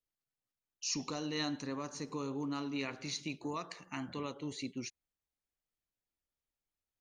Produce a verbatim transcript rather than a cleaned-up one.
Sukaldean trebatzeko egunaldi artistikoak antolatu zituzten.